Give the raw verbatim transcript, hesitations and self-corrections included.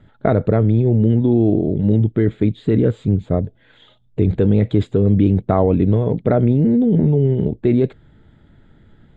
Cara, pra mim o mundo, o mundo perfeito seria assim, sabe? Tem também a questão ambiental ali. Não, para mim não, não teria